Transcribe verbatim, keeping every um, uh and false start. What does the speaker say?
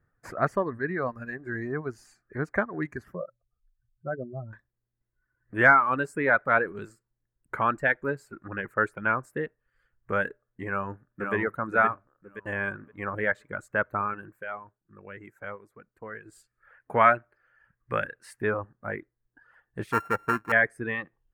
I saw the video on that injury. It was it was kind of weak as fuck. Not gonna lie. Yeah, honestly, I thought it was contactless when they first announced it, but you know the no, video comes out and you know he actually got stepped on and fell, and the way he fell was what tore his quad. But still, like it's just a freak accident.